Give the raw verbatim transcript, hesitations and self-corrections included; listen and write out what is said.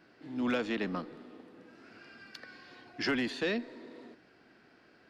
nous laver les mains. Je l'ai fait